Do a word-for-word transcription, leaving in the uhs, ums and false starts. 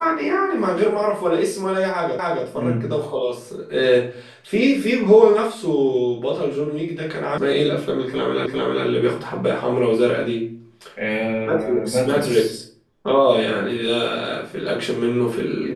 يعني يعني من غير ما اعرف ولا اسم ولا اي حاجه حاجه اتفرج كده امم وخلاص. آه، في في هو نفسه بطل جون ويك ده كان عامل ايه الافلام اللي كان عاملها اللي كان عاملها اللي بياخد حبايه حمراء وزرقاء دي؟ آه ماتريكس ماتريكس. ماتريكس. اه يعني ده في الاكشن منه، في